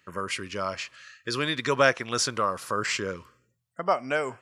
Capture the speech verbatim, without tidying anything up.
anniversary, Josh, is we need to go back and listen to our first show. How about no?